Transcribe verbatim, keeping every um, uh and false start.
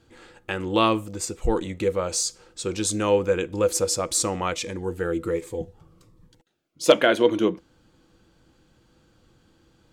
and love the support you give us. So just know that it lifts us up so much, and we're very grateful. What's up, guys? Welcome to a